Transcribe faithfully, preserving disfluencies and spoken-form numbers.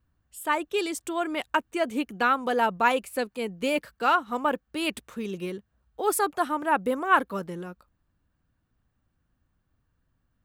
Cycle स्टोरमे अत्यधिक दामवला बाइकसभकेँ देखि कऽ हमर पेट फूलि गेल। ओसब तँ हमरा बेमार कऽ देलक।